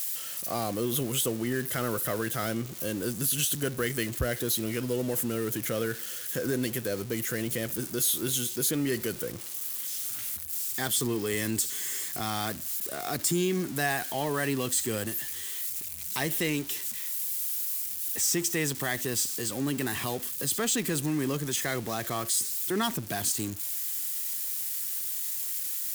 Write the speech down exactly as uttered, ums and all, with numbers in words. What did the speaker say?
Um, it was just a weird kind of recovery time, and this is just a good break they can practice, you know, get a little more familiar with each other. Then they get to have a big training camp. This, this is just this is going to be a good thing. Absolutely, and uh, a team that already looks good. I think six days of practice is only going to help, especially because when we look at the Chicago Blackhawks, they're not the best team.